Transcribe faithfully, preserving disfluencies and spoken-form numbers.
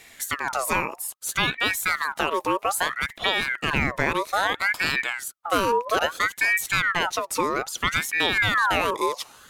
Summer desserts. Start by saving thirty-three percent with pain in our body care and handles. Then get a fifteen stem batch of tulips for this man anywhere in each